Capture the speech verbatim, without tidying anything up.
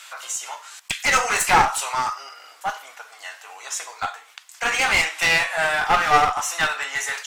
tantissimo, ero pure scarso, ma mh, fate finta di niente voi, assecondatevi. Praticamente eh, aveva assegnato degli esercizi